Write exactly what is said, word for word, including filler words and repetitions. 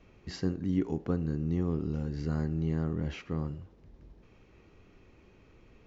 recently opened A New Lasagna Restaurant